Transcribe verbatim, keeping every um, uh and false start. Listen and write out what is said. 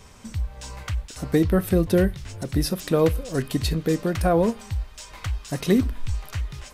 a paper filter, a piece of cloth or kitchen paper towel, a clip,